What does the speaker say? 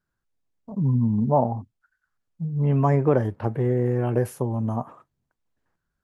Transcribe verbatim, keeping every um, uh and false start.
うん、まあ、にまいぐらい食べられそうな